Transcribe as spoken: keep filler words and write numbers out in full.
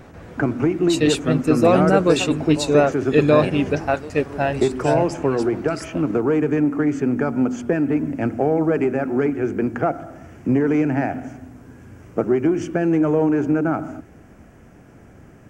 چشم انتظار نباشید هیچ وقت الهی به حق پنج درصد But reduced spending alone isn't enough.